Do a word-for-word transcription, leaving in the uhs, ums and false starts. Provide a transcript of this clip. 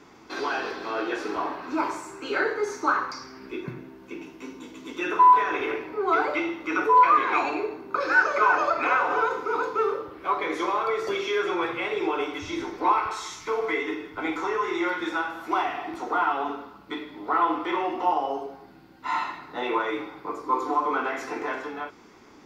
Flat, uh, yes or no? Yes, the Earth is flat. Get, get, get, get the f*** out of here. What? Get, get the f*** out of here. Go. Go, now. Okay, so obviously she doesn't win any money because she's rock stupid. I mean, clearly the Earth is not flat. It's round. Big, round, big old ball. Anyway, let's, let's welcome the next contestant now.